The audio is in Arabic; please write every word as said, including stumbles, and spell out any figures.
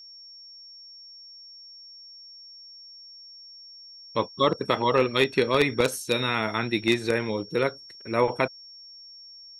فكرت في حوار الاي تي اي، بس انا عندي جيش زي ما قلت لك. لو خدت